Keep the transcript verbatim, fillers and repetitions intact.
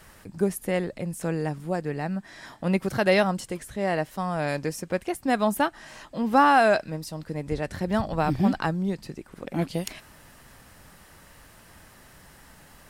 Gospel and Soul, la voix de l'âme. On écoutera d'ailleurs un petit extrait à la fin euh, de ce podcast, mais avant ça, on va, euh, même si on te connaît déjà très bien, on va apprendre mm-hmm. à mieux te découvrir. Ok.